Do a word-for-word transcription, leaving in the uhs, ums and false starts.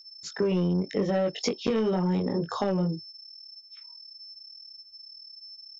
screen, is there a particular line and column?